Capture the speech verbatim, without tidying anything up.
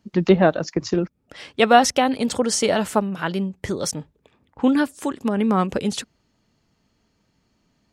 det er det her, der skal til. Jeg vil også gerne introducere dig for Marlin Pedersen. Hun har fulgt Money Mom på Instagram